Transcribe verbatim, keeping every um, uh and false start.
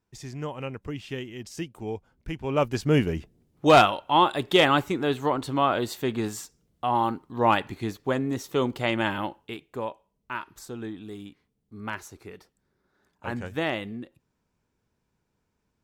this is not an unappreciated sequel. People love this movie. Well, I, again, I think those Rotten Tomatoes figures aren't right, because when this film came out, it got absolutely massacred. And okay. then